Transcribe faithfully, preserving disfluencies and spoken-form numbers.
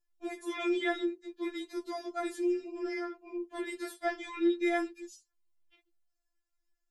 Actualmente todito todo parece un mundo real, un pueblito español de antes.